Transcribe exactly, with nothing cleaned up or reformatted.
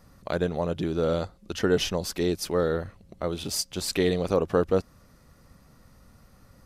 I didn't want to do the, the traditional skates where I was just, just skating without a purpose.